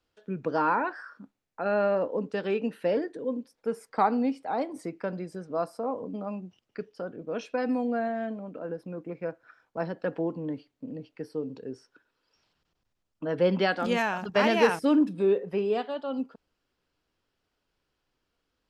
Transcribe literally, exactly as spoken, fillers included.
brach äh, und der Regen fällt und das kann nicht einsickern, dieses Wasser. Und dann gibt es halt Überschwemmungen und alles Mögliche, weil halt der Boden nicht, nicht gesund ist. Weil wenn der dann, Ja, also wenn ah er ja. gesund wö- wäre, dann